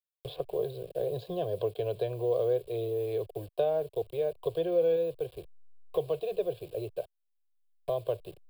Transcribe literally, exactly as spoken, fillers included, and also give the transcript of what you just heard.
Esa cosa, eh, enséñame, porque no tengo, a ver, eh, ocultar, copiar, copiar U R L de perfil. Compartir este perfil, ahí está. Vamos a partir.